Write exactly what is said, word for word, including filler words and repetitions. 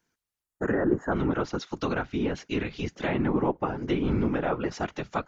Realiza numerosas fotografías y registra en Europa de innumerables artefactos.